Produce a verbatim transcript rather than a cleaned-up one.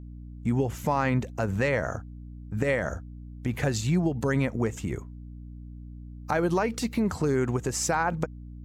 You will find a there, there, because you will bring it with you. I would like to conclude with a sad but